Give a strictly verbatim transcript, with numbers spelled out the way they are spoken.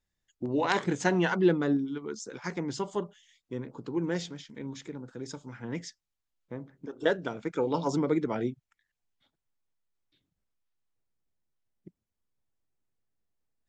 واخر ثانيه قبل ما الحكم يصفر، يعني كنت بقول ماشي ماشي، ايه المشكله ما تخليه يصفر، ما احنا هنكسب. فاهم؟ ده بجد على فكره، والله العظيم ما بكذب عليه.